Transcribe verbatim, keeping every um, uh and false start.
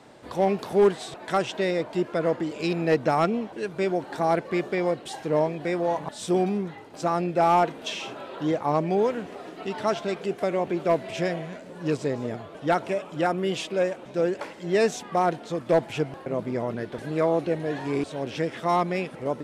Konkurs každé ekipa robí jiný dan. Bylo karpy, bylo pstrong, bylo sum, zandarč i amur. I každá ekipa robí dobře jedzenie. Jak ja myślę, to jest bardzo dobrze robione. My jademy je z orzechami,